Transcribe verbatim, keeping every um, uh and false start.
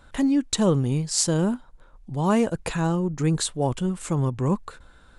"Can you tell me, sir, why a cow drinks water from a brook?"